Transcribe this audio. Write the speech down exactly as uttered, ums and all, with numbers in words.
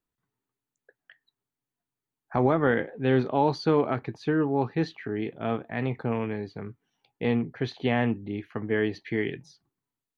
However, there is also a considerable history of aniconism in Christianity from various periods.